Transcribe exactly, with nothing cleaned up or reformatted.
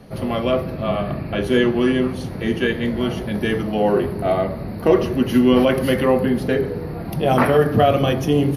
To my left, uh, Isaiah Williams, A J English, and David Laurie. Uh, Coach, would you uh, like to make an opening statement? Yeah, I'm very proud of my team.